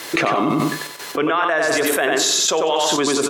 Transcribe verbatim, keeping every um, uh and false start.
come, but not as the offense, so also is the